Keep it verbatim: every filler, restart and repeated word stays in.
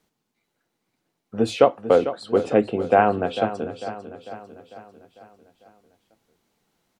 The shop folks were taking down their shutters.